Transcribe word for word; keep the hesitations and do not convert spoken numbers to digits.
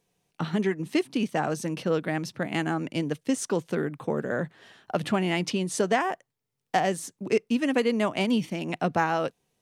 one hundred fifty thousand kilograms per annum in the fiscal third quarter of twenty nineteen. So that, as even if I didn't know anything about